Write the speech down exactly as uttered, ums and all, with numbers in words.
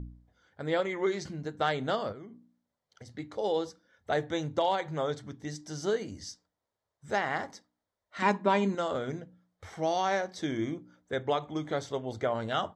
And the only reason that they know is because they've been diagnosed with this disease. That, had they known prior to their blood glucose levels going up,